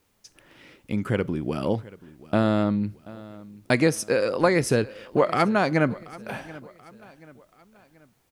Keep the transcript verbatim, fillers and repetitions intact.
incredibly well. Um, I guess, uh, like I said, where I'm not gonna.